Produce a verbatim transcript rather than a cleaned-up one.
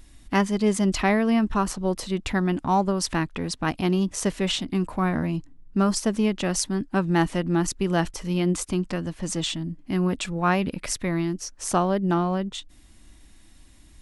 as it is entirely impossible to determine all those factors by any sufficient inquiry. Most of the adjustment of method must be left to the instinct of the physician, in which wide experience, solid knowledge,